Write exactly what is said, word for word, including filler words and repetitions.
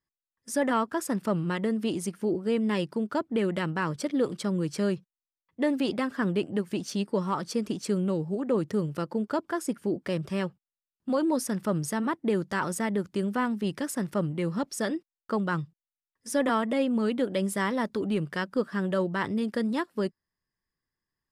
Do đó các sản phẩm mà đơn vị dịch vụ game này cung cấp đều đảm bảo chất lượng cho người chơi. Đơn vị đang khẳng định được vị trí của họ trên thị trường nổ hũ đổi thưởng và cung cấp các dịch vụ kèm theo. Mỗi một sản phẩm ra mắt đều tạo ra được tiếng vang vì các sản phẩm đều hấp dẫn, công bằng. Do đó đây mới được đánh giá là tụ điểm cá cược hàng đầu bạn nên cân nhắc với